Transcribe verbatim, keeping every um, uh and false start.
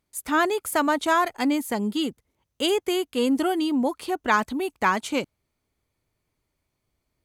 સ્થાનિક સમાચાર અને સંગીત એ તે કેન્દ્રોની મુખ્ય પ્રાથમિકતા છે.